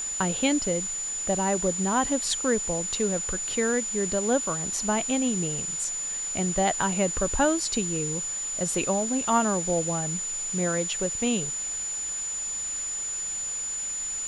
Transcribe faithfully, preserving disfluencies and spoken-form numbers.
I hinted that I would not have scrupled to have procured your deliverance by any means, and that I had proposed to you, as the only honorable one, marriage with me.